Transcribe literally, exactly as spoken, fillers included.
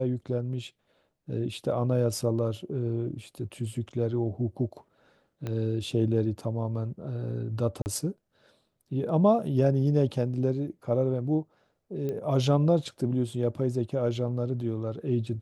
yüklenmiş e, işte anayasalar, e, işte tüzükleri, o hukuk e, şeyleri tamamen e, datası. E, Ama yani yine kendileri karar ver. Bu e, ajanlar çıktı biliyorsun, yapay zeka ajanları diyorlar, agent